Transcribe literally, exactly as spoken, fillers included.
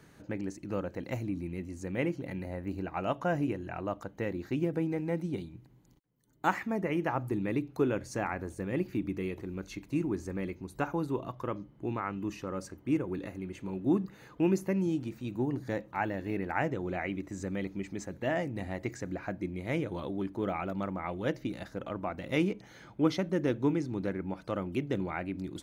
مجلس إدارة الأهلي لنادي الزمالك لأن هذه العلاقة هي العلاقة التاريخية بين الناديين. أحمد عيد عبد الملك: كولر ساعد الزمالك في بداية الماتش كتير والزمالك مستحوذ وأقرب وما عندوش شراسة كبيرة والأهلي مش موجود ومستني يجي فيه جول غ... على غير العادة، ولاعيبة الزمالك مش مصدقة إنها هتكسب لحد النهاية، وأول كرة على مرمى عواد في آخر أربع دقايق. وشدد جوميز: مدرب محترم جدا وعاجبني